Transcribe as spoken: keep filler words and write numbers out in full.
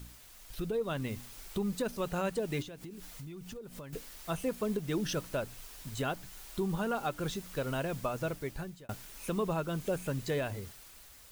सुदैवाने तुमच्या स्वतःच्या देशातील म्युच्युअल फंड असे फंड देऊ शकतात ज्यात तुम्हाला आकर्षित करणाऱ्या बाजारपेठांच्या समभागांचा संचय आहे.